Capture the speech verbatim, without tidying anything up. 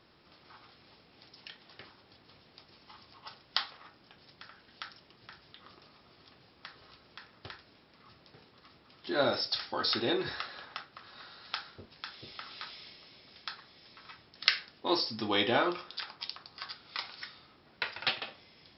Just force it in. Most of the way down.